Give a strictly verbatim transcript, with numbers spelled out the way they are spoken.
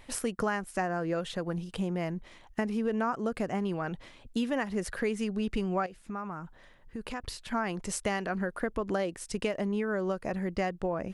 He glanced at Alyosha when he came in, and he would not look at anyone, even at his crazy weeping wife, Mama, who kept trying to stand on her crippled legs to get a nearer look at her dead boy.